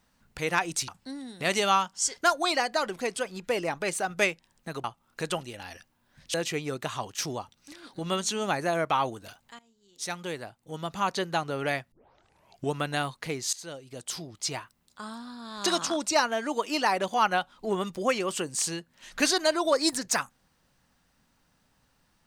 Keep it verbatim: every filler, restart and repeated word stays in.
陪他一起，嗯，了解吗？是。那未来到底可以赚一倍、两倍、三倍？那个，可重点来了，选择权有一个好处啊，嗯、我们是不是买在二八五的？相对的，我们怕震荡，对不对？我们呢可以设一个促价啊，这个促价呢，如果一来的话呢，我们不会有损失。可是呢，如果一直涨，